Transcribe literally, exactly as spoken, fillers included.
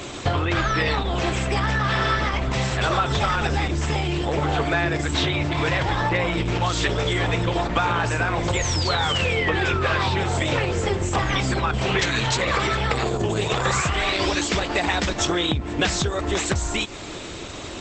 Sleeping. And I'm not trying to be over dramatic or cheesy, but every day and month and year that goes by that I don't get to where I believe that I should be, I'm keeping my spirit changing. Fully understand what it's like to have a dream. Not sure if you'll succeed.